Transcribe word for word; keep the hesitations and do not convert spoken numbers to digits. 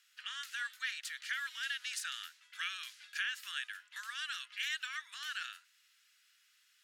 On their way to Carolina Nissan, Rogue, Pathfinder, Murano, and Armada.